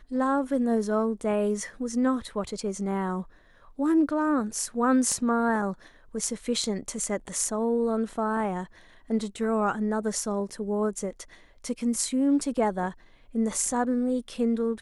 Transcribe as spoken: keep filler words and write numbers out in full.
Love in those old days was not what it is now. One glance, one smile was sufficient to set the soul on fire and to draw another soul towards it, to consume together in the suddenly kindled